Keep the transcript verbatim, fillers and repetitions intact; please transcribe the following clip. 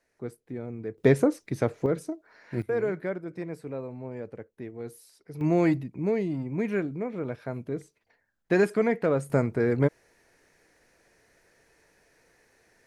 cuestión de pesas, quizá fuerza, uh-huh. pero el cardio tiene su lado muy atractivo, es, es muy, muy, muy, re, no relajante, es, te desconecta bastante. Me